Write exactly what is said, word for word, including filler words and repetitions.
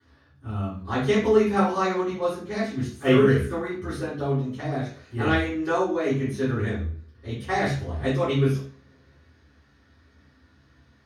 Um, I can't believe how high owned he was in cash. He was thirty-three percent owned in cash, yeah. and I in no way consider him a cash play. I thought he was